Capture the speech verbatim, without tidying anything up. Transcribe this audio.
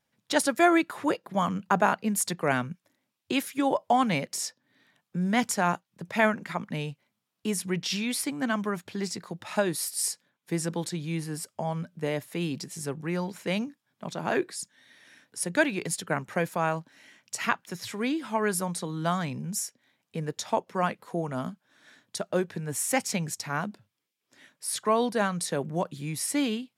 Just a very quick one about Instagram. If you're on it, Meta, the parent company, is reducing the number of political posts visible to users on their feed. This is a real thing, not a hoax. So go to your Instagram profile, tap the three horizontal lines in the top right corner to open the Settings tab, scroll down to What You See,